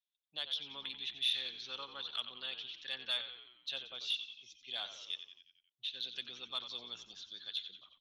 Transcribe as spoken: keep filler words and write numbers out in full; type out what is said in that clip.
na czym moglibyśmy się wzorować, albo na jakich trendach czerpać inspirację. Myślę, że tego za bardzo u nas nie słychać chyba.